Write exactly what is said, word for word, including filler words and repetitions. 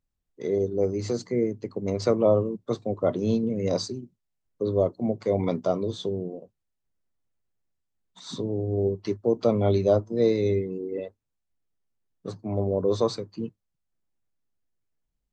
eh, le dices que te comienza a hablar pues con cariño y así, pues va como que aumentando su, su tipo tonalidad de pues como amoroso hacia ti.